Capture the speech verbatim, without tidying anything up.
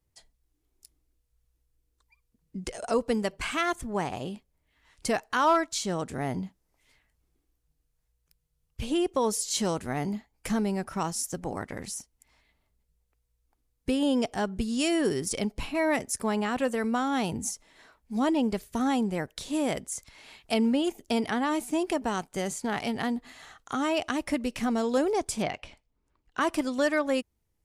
d- open the pathway to our children, people's children coming across the borders, being abused, and parents going out of their minds wanting to find their kids. And me, and, and I think about this, and, I, and, and I, I could become a lunatic. I could literally